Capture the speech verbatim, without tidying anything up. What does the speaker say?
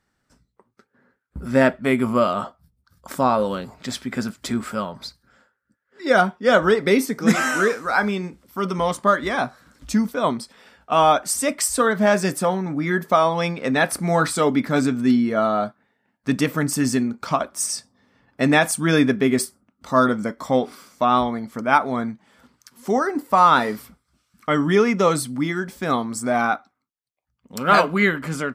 that big of a following just because of two films. Yeah, yeah, basically. I mean, for the most part, yeah, two films. Uh, Six sort of has its own weird following, and that's more so because of the uh, the differences in cuts, and that's really the biggest part of the cult following for that one. Four and five are really those weird films that... They're not have, weird because they're